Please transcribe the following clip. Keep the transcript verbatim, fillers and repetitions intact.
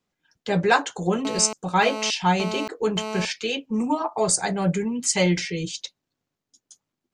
Der Blattgrund ist breitscheidig und besteht nur aus einer dünnen Zellschicht.